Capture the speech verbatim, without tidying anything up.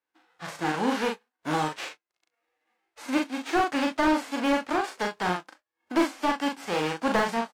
а снаружи ночь. Светлячок летал себе просто так, без всякой цели, куда захочет.